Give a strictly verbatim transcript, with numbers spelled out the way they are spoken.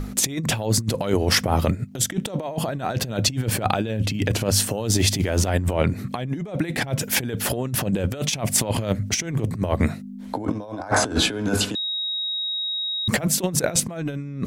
zehntausend Euro sparen. Es gibt aber auch eine Alternative für alle, die etwas vorsichtiger sein wollen. Einen Überblick hat Philipp Frohn von der Wirtschaftswoche. Schönen guten Morgen. Guten Morgen, Axel. Schön, dass ich wieder... Kannst du uns erstmal einen